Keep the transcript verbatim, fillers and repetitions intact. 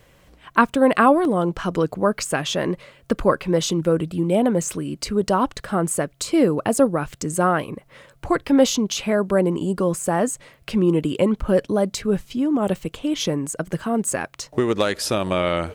After an hour-long public work session, the Port Commission voted unanimously to adopt Concept two as a rough design. Port Commission Chair Brennan Eagle says community input led to a few modifications of the concept. We would like some uh,